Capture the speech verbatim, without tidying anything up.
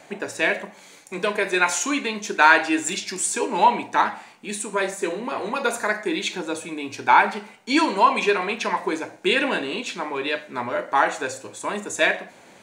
tá certo? Então, quer dizer, na sua identidade existe o seu nome, tá? Isso vai ser uma, uma das características da sua identidade. E o nome geralmente é uma coisa permanente na, maioria, na maior parte das situações, tá certo?